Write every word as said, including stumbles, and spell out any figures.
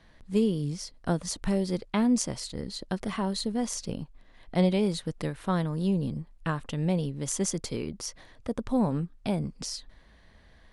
These are the supposed ancestors of the House of Este, and it is with their final union, after many vicissitudes, that the poem ends.